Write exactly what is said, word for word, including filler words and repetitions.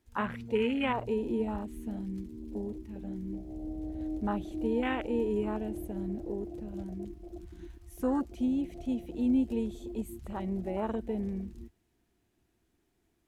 Achteya e Easan Otaran, Machdea e Erasan Otaran. So tief, tief inniglich ist sein Werden.